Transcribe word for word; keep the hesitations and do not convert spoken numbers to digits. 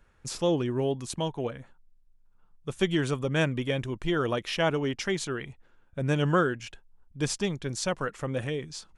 and slowly rolled the smoke away. The figures of the men began to appear like shadowy tracery, and then emerged, distinct and separate from the haze.